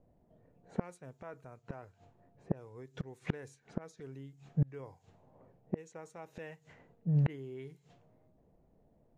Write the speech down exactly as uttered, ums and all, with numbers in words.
Ça, c'est pas dental, c'est rétroflexe. Ça se lit do. Et ça, ça fait D,